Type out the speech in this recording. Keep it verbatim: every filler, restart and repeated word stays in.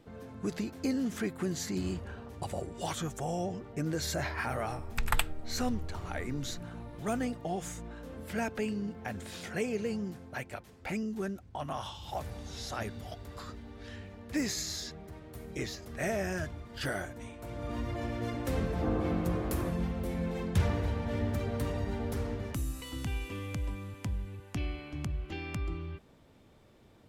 With the infrequency of a waterfall in the Sahara, sometimes running off, flapping and flailing like a penguin on a hot sidewalk. This is their journey.